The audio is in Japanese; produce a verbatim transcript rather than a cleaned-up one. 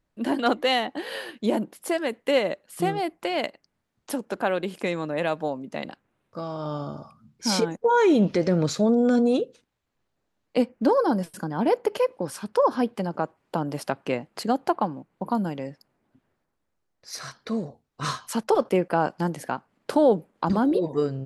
なので、いや、せめて、せうん。めて、ちょっとカロリー低いものを選ぼうみたいな。か。白はい。ワインってでもそんなに。え、どうなんですかね。あれって結構砂糖入ってなかったんでしたっけ？違ったかも。わかんないです。砂糖。あ、砂糖っていうか、何ですか？糖、甘み糖分